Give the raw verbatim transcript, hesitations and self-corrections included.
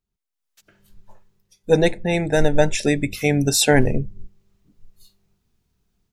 The nickname then eventually became the surname.